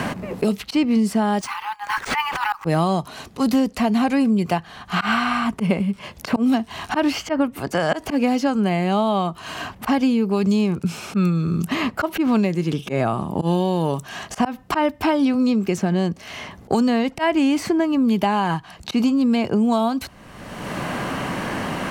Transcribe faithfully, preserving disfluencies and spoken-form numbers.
옆집 인사 잘하는 학생이더라고요. 뿌듯한 하루입니다. 아, 네. 정말 하루 시작을 뿌듯하게 하셨네요. 팔이육오 님, 음, 커피 보내드릴게요. 오, 사팔팔육 님께서는 오늘 딸이 수능입니다. 주디님의 응원